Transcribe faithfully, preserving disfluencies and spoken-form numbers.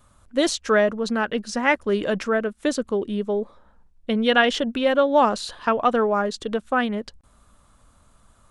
This dread was not exactly a dread of physical evil, and yet I should be at a loss how otherwise to define it.